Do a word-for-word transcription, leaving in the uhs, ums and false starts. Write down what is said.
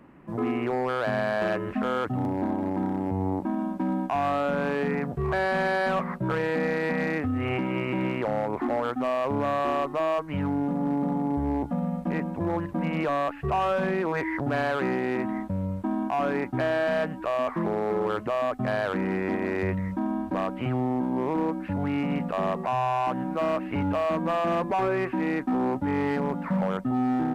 Your answer to I'm half crazy, all for the love of you. It won't be a stylish marriage, I can't afford a carriage, but you look sweet upon the seat of a bicycle built for two.